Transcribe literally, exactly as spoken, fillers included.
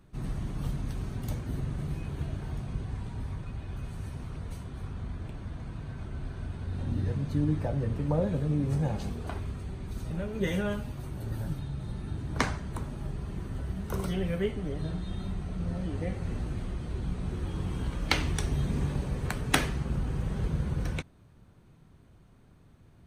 Em chưa biết cảm nhận cái mới là nó như thế nào. Thì nó cũng vậy thôi. Chỉ là cái biết như vậy thôi. Không có gì khác.